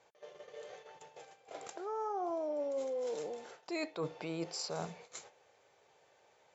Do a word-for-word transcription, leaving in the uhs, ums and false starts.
ты тупица